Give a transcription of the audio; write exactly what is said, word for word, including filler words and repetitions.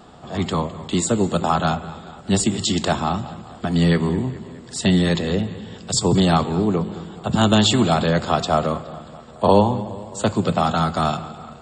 အဲ့တော့ဒီစက္ကုပ္ပတာရမျက်စိအကြည့်ဓာတ်ဟာမမြဲဘူးဆင်းရဲတယ်အဆိုးမရဘူးလို့အဖန်ဖန်ရှုလာတဲ့အခါကျတော့ဩစက္ကုပ္ပတာရက